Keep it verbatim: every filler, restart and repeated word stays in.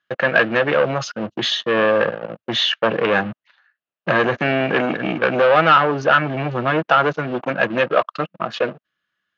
كان أجنبي أو مصري ما فيش ما فيش فرق يعني. آآ لكن ال ال لو أنا عاوز أعمل movie night عادةً بيكون أجنبي أكتر عشان